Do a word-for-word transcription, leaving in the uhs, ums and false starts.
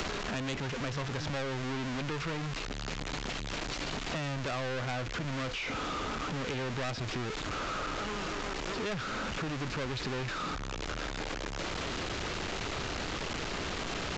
and make myself like a small wooden window frame, and I'll have pretty much, you know, air blasting through it. So yeah, pretty good progress today.